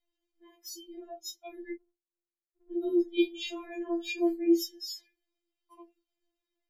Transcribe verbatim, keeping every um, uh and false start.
Maxi Expert, both inshore and offshore races.